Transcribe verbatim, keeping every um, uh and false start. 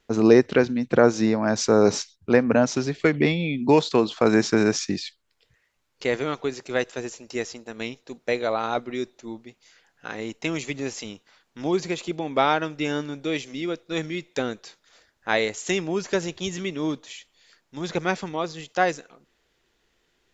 as letras me traziam essas lembranças e foi bem gostoso fazer esse exercício. Quer ver uma coisa que vai te fazer sentir assim também? Tu pega lá, abre o YouTube, aí tem uns vídeos assim, músicas que bombaram de ano dois mil a dois mil e tanto. Aí é cem músicas em quinze minutos. Músicas mais famosas de tais.